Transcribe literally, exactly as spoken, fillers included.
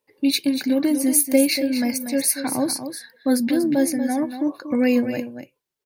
which included the station master's house, was built by the Norfolk Railway.